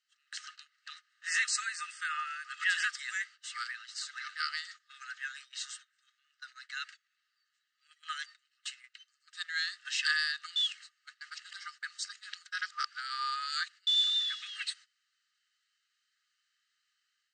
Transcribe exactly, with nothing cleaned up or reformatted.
Les Exos, ils ont fait un... On bien les a trouvés. Ouais, ils se sont bien ri. On l'a bien ri, ils se sont dans un gap. On arrête, on continue. Continuer. Le chien. Et donc, moi je peux toujours faire mon slide tout à l'heure.